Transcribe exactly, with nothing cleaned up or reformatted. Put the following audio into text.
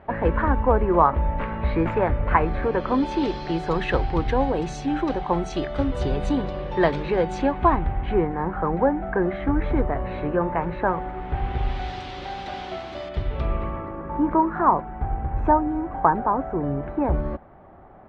H E P A 过滤网，实现排出的空气比从手部周围吸入的空气更洁净，冷热切换，日暖恒温，更舒适的使用感受。低功耗消音环保阻尼片。